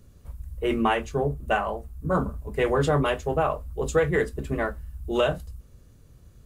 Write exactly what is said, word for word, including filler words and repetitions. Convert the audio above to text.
a mitral valve murmur. Okay, where's our mitral valve? Well, it's right here. It's between our left